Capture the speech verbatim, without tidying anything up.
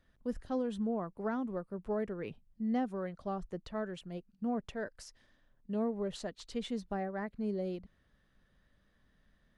with colors more, groundwork or broidery, never in cloth that Tartars make, nor Turks, nor were such tissues by Arachne laid.